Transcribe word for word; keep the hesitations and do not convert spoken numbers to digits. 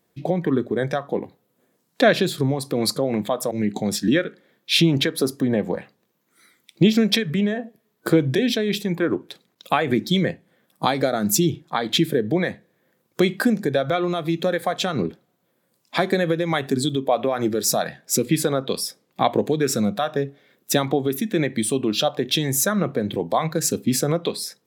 conturile curente acolo. Te așezi frumos pe un scaun în fața unui consilier și începi să spui nevoia. Nici nu începi bine că deja ești întrerupt. Ai vechime? Ai garanții? Ai cifre bune? Păi când? Că de-abia luna viitoare faci anul. Hai că ne vedem mai târziu după a doua aniversare. Să fii sănătos. Apropo de sănătate, ți-am povestit în episodul șapte ce înseamnă pentru o bancă să fii sănătos.